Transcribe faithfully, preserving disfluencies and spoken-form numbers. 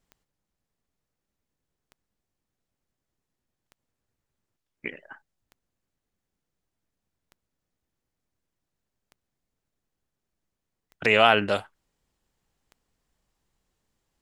Yeah. Rivaldo.